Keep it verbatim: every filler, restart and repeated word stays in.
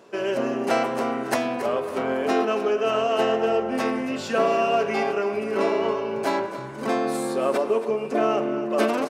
Café en la humedad, billar y reunión, sábado con trampa,